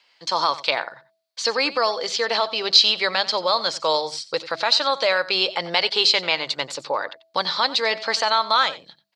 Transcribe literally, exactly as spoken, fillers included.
mental health care. Cerebral is here to help you achieve your mental wellness goals with professional therapy and medication management support. one hundred percent online.